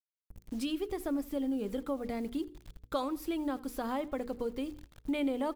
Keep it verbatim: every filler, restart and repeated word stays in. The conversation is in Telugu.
జీవిత సమస్యలను ఎదుర్కోవడానికి కౌన్సిలింగ్ నాకు సహాయపడకపోతే నేనెలా